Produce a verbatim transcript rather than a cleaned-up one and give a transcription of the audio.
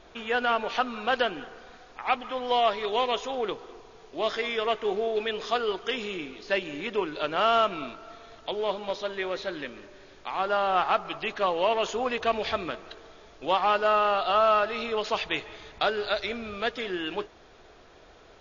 نبينا محمدا عبد الله ورسوله وخيرته من خلقه سيد الأنام. اللهم صل وسلم على عبدك ورسولك محمد وعلى آله وصحبه الأئمة المتقين